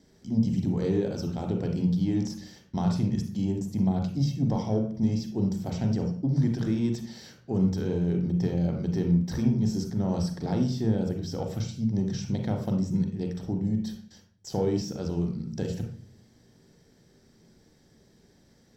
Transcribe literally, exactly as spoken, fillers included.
individuell, also gerade bei den Gels. Martin isst Gels, die mag ich überhaupt nicht und wahrscheinlich auch umgedreht. Und äh, mit, der, mit dem Trinken ist es genau das Gleiche. Also gibt es ja auch verschiedene Geschmäcker von diesen Elektrolyt-Zeugs. Also da ich glaube,